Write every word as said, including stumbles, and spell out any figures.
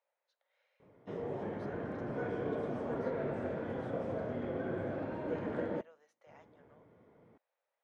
de este año, ¿no?